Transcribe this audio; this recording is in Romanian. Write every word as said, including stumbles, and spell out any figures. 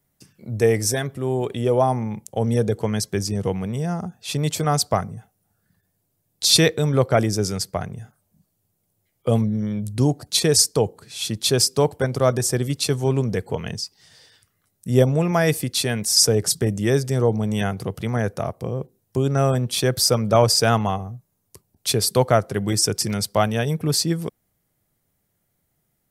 De exemplu, eu am o mie de comenzi pe zi în România și niciuna în Spania. Ce îmi localizez în Spania? Îmi duc ce stoc și ce stoc pentru a deservi ce volum de comenzi. E mult mai eficient să expediez din România într-o primă etapă până încep să-mi dau seama ce stoc ar trebui să țin în Spania, inclusiv